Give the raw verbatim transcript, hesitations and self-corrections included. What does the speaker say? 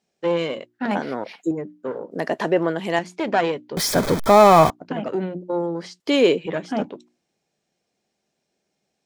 で、はい、あの、えっと、なんか食べ物減らしてダイエットしたとか、あとなんか運動をして減らしたとか、